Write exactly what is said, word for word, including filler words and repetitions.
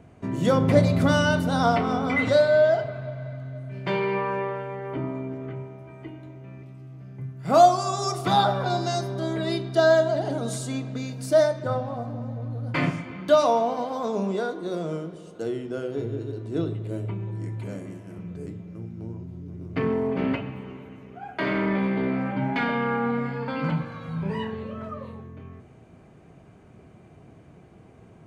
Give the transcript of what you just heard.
Your petty crimes now, yeah. Hold firm as the return, she beats at your door, yeah, yeah. Stay there till you can't, you can't take no more.